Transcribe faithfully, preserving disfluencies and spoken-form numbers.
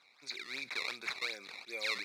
We can understand the audio.